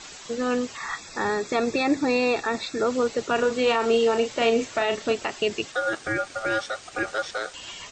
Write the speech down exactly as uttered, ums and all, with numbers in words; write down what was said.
একজন চ্যাম্পিয়ন হয়ে আসলো বলতে পারো যে আমি অনেকটা ইন্সপায়ার্ড হই তাকে দেখে।